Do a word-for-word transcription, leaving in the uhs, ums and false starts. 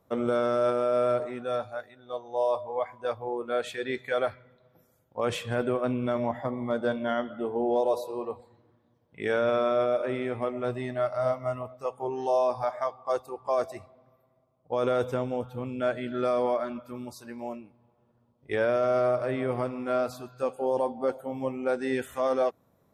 لا إله إلا الله وحده لا شريك له وأشهد أن محمدًا عبده ورسوله يا أيها الذين آمنوا اتقوا الله حق تقاته ولا تموتن إلا وأنتم مسلمون يا أيها الناس اتقوا ربكم الذي خلق